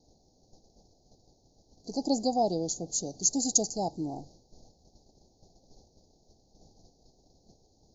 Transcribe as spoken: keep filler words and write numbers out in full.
Ты как разговариваешь вообще? Ты что сейчас ляпнула?